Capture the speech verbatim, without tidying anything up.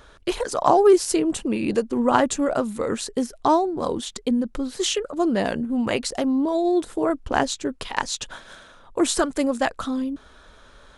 It has always seemed to me that the writer of verse is almost in the position of a man who makes a mold for a plaster cast, or something of that kind.